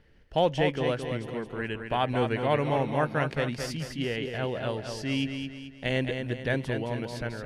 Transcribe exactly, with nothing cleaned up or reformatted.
Paul J. Gillespie Incorporated, Bob Novick Auto Mall, Mark Ronchetti, C P A, L L C, and the Dental Wellness Center